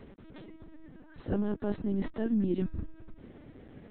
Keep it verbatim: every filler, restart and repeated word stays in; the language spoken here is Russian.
Самые опасные места в мире.